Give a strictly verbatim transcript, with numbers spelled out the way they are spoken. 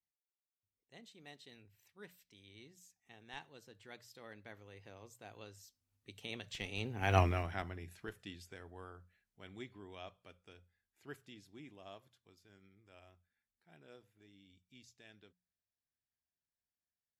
Then she mentioned Thrifties, and that was a drugstore in Beverly Hills that was became a chain. I don't know how many Thrifties there were when we grew up, but the Thrifties we loved was in the kind of the east end of